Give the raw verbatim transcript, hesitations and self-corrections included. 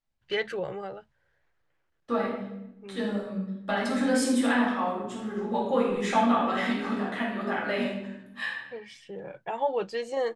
别琢磨了。对，这嗯，本来就是个兴趣爱好，就是如果过于烧脑了，有点儿看着有点儿累。确实。然后我最近